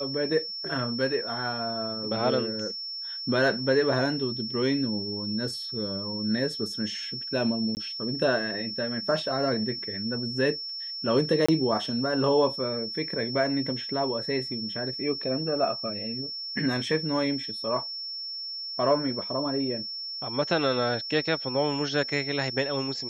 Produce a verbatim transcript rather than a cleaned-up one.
بادئ بادئ ع- ب... بهالاند. بل- بادئ بهالاند ودي بروين والناس والناس بس مش بتلاقي مرموش. طب انت انت ما ينفعش تقعد على الدكه يعني، ده بالذات لو انت جايبه عشان بقى اللي هو ف- فكرك بقى ان انت مش هتلعبه اساسي ومش عارف ايه والكلام ده، لا خ- يعني انا شايف ان هو يمشي الصراحه. حرام، يبقى حرام عليه يعني. عامة انا كده كده في موضوع مرموش ده كده كده هيبان اول موسم